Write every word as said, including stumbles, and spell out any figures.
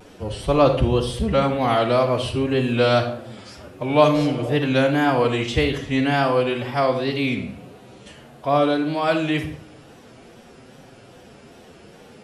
والصلاة والسلام على رسول الله. اللهم اغفر لنا ولشيخنا وللحاضرين. قال المؤلف